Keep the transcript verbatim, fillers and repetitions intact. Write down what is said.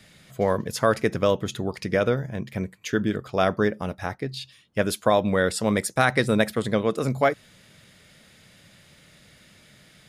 form, it's hard to get developers to work together and kind of contribute or collaborate on a package. You have this problem where someone makes a package and the next person goes, well, it doesn't quite.